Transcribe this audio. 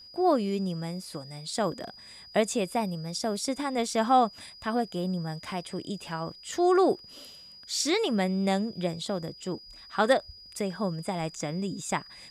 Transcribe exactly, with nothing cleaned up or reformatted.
过于你们所能受的，而且在你们受试探的时候，他会给你们开出一条出路，使你们能忍受得住。好的，最后我们再来整理一下